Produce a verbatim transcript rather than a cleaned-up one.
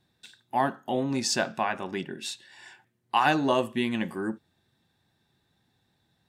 aren't only set by the leaders. I love being in a group